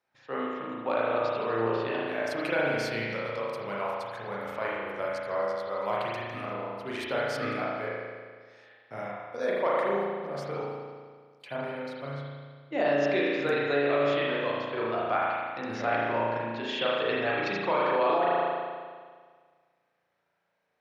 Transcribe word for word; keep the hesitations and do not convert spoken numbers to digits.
From from whatever that story was, yeah. Yeah, so we can only assume that the Doctor went off to call in a favour with those guys as well, like he did the other ones. We just don't see that bit. Uh, but they're quite cool. Nice little cameo, I suppose. Yeah, it's good because they, they, I assume they got to film that back in the same block and just shoved it in there, which is quite cool. I like